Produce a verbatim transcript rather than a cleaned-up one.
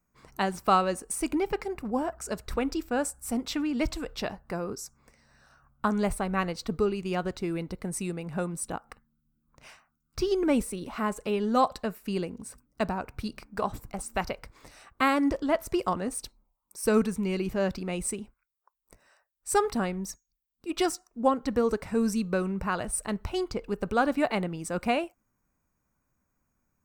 as far as significant works of twenty-first century literature goes, unless I manage to bully the other two into consuming Homestuck. Teen Macy has a lot of feelings about peak goth aesthetic, and let's be honest, so does nearly thirty Macy. Sometimes you just want to build a cozy bone palace and paint it with the blood of your enemies, okay?